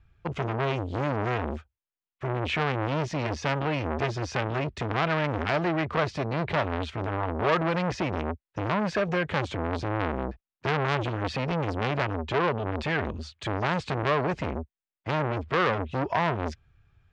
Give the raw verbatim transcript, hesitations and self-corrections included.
for the way you live. From ensuring easy assembly and disassembly to honoring highly requested new colors for their award-winning seating, they always have their customers in mind. Their modular seating is made out of durable materials to last and grow with you. And with Burrow, you always